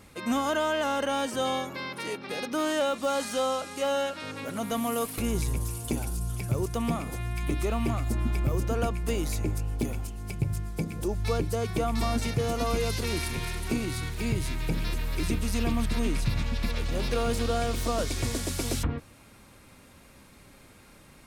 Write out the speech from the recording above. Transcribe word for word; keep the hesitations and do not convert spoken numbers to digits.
Ignoro la razón, si pierdo ya pasó, yeah. Pero no estamos loquísimos, yeah. Me gusta más, yo quiero más, me gusta la bici, yeah. Tú puedes llamar si te da la olla crisis. Easy, easy, easy peasy lemon squeezy. Es travesura de fácil.